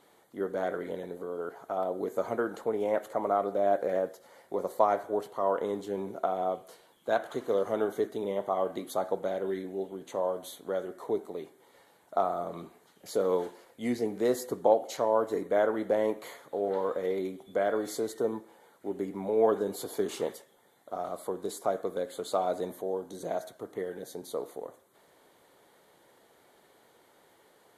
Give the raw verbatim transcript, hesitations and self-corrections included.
your battery and inverter. Uh, with one hundred twenty amps coming out of that, at with a five horsepower engine, uh, that particular one hundred fifteen amp hour deep cycle battery will recharge rather quickly. Um, so using this to bulk charge a battery bank or a battery system will be more than sufficient uh, for this type of exercise and for disaster preparedness and so forth.